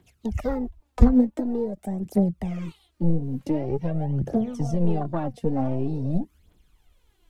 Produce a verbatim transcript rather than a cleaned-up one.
你看他们都没有长嘴巴。嗯，对，他们只是没有画出来而已。